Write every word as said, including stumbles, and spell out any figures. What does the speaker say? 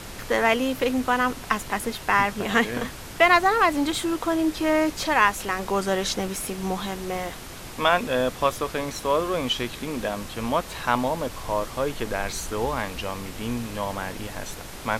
ولی فکر میکنم از پسش بر بیایم. به نظرم از اینجا شروع کنیم که چرا اصلا گزارش نویسی مهمه. من پاسخ این سوال رو این شکلی میدم که ما تمام کارهایی که در سئو انجام میدیم نامرئی هستن. من